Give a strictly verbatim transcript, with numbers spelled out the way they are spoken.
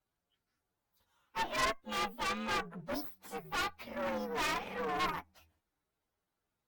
Рот на замок, быстро закрой ворот.